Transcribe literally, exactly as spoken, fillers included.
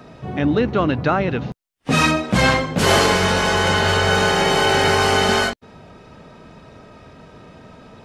and lived on a diet of